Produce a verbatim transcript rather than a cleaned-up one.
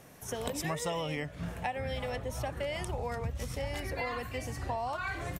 cylinder. It's Marcelo here. I don't really know what this stuff is or what this is or what this is called.